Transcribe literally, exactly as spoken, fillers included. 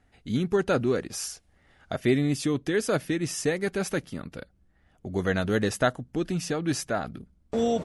e importadores. A feira iniciou terça-feira e segue até esta quinta. O governador destaca o potencial do estado. O